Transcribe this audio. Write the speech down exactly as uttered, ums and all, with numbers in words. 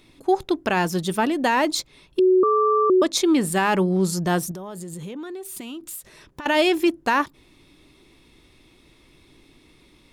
curto prazo de validade e otimizar o uso das doses remanescentes para evitar